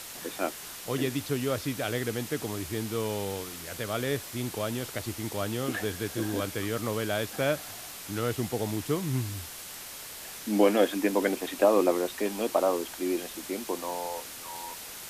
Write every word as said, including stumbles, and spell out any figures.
Exacto. Hoy he dicho yo así alegremente, como diciendo, ya te vale cinco años, casi cinco años, desde tu anterior novela esta, ¿no es un poco mucho? Bueno, es el tiempo que he necesitado, la verdad es que no he parado de escribir en ese tiempo, no, no,